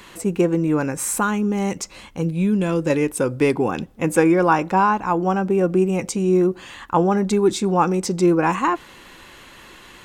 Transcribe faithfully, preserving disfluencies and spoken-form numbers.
He's given you an assignment and you know that it's a big one. And so you're like, God, I want to be obedient to you. I want to do what you want me to do, but I have